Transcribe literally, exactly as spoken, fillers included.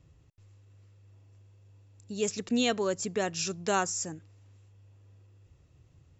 если б не было тебя джо дассен